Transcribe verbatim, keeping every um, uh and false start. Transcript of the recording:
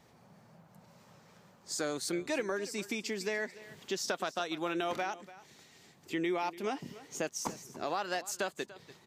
So some good emergency features there, just stuff I thought you'd want to know about with your new Optima. That's a lot of that stuff that